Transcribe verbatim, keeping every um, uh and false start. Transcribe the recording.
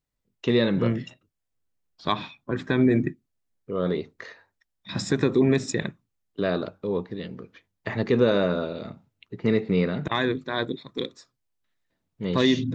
كيليان امبابي. مم. صح، عرفتها منين دي؟ يبقى عليك. حسيتها تقول ميسي يعني. لا لا، هو كيليان امبابي. احنا كده اتنين اتنين، ها. تعادل تعادل لحد دلوقتي. ماشي. طيب